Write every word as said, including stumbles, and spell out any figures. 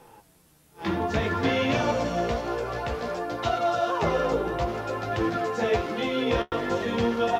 Take me up, oh, take me up to a